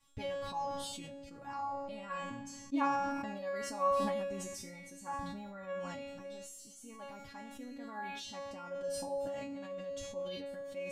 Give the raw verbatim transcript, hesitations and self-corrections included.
been a college student throughout. And yeah, I mean, every so often I have these experiences happen to me where I'm like, I just, you see, like, I kind of feel like I've already checked out of this whole thing and I'm in a totally different phase